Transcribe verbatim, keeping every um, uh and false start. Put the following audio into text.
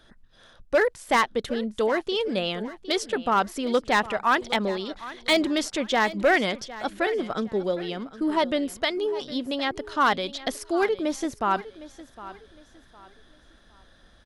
Bert sat between Bert Dorothy sat between and Nan. Dorothy Mister and Bobbsey Nan. looked after Aunt looked Emily, after Aunt and Emily, Mister Jack and Burnett, Mister Jack a friend Burnett, of Uncle William, who had been spending the evening at the cottage, escorted Missus Bob.